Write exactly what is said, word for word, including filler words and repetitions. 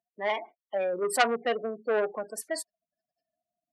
né? Ele só me perguntou quantas pessoas.